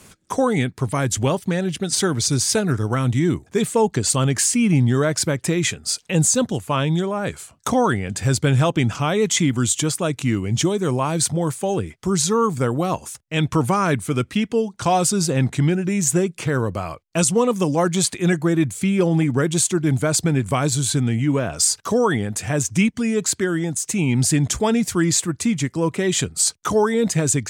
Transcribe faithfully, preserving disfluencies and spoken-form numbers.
Corient provides wealth management services centered around you. They focus on exceeding your expectations and simplifying your life. Corient has been helping high achievers just like you enjoy their lives more fully, preserve their wealth, and provide for the people, causes, and communities they care about. As one of the largest integrated fee-only registered investment advisors in the U S, Corient has deeply experienced teams in twenty-three strategic locations. Corient has